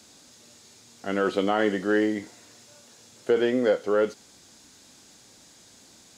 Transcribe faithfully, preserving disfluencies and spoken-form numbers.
And there's a ninety degree fitting that threads